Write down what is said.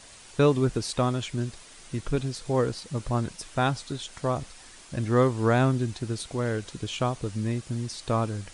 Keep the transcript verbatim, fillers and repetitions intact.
Filled with astonishment, he put his horse upon its fastest trot and drove round into the square to the shop of Nathan Stoddard.